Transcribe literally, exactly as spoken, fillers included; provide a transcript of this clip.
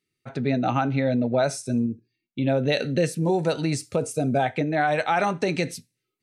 to be in the hunt here in the West. And, you know, th- this move at least puts them back in there. I, I don't think it's